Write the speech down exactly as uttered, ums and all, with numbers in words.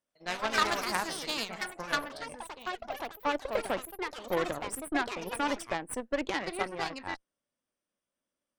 And I want to know what happens if you can't afford it. It's like four dollars. It's nothing. It's not expensive, but again, it's on the iPad.